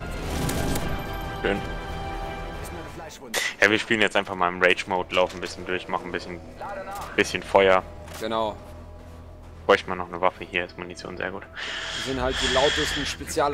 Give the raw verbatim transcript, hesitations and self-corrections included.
Schön. Ja, wir spielen jetzt einfach mal im Rage-Mode, laufen ein bisschen durch, machen ein bisschen, bisschen Feuer. Genau. Bräuchte man noch eine Waffe, hier ist Munition sehr gut. Wir sind halt die lautesten Spezial